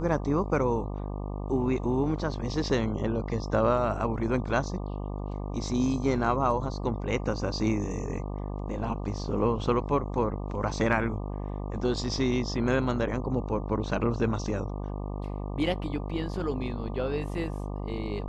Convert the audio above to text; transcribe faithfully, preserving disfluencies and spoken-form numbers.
creativo, pero hubi- hubo muchas veces en, en lo que estaba aburrido en clase y sí llenaba hojas completas así de, de, de lápiz, solo, solo por, por, por hacer algo. Entonces sí, sí me demandarían como por, por usarlos demasiado. Mira que yo pienso lo mismo. Yo a veces, eh,